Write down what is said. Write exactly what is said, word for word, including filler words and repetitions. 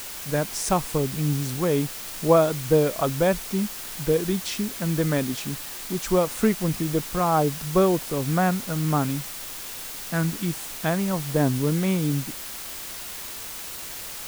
that suffered in this way were the Alberti, the Ricci and the Medici, which were frequently deprived both of men and money, and if any of them remained